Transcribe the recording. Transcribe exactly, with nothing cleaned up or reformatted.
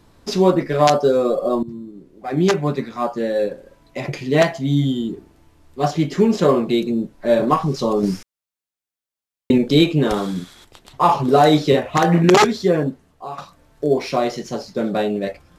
Es wurde gerade, ähm, bei mir wurde gerade erklärt, wie, was wir tun sollen gegen, äh, machen sollen. Den Gegnern. Ach, Leiche, Hallöchen. Ach, oh Scheiße, jetzt hast du dein Bein weg.